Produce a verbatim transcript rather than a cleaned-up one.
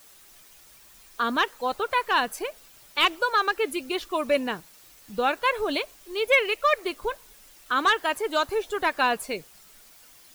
আমার কত টাকা আছে একদম আমাকে জিজ্ঞেস করবেন না। দরকার হলে নিজের রেকর্ড দেখুন, আমার কাছে যথেষ্ট টাকা আছে।